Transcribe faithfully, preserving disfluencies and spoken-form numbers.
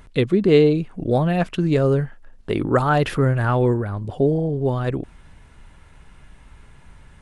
Every day, one after the other, they ride for an hour around the whole wide world.